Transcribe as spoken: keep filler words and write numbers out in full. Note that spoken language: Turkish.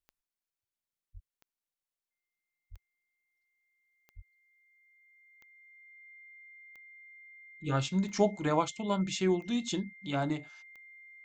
Ya şimdi çok revaçta olan bir şey olduğu için yani